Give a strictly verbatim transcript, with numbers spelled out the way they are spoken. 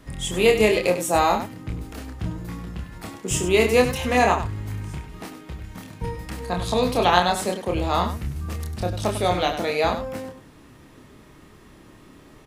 شويه ديال الابزار وشويه ديال التحميره. كنخلطوا العناصر كلها تدخل فيهم العطريه.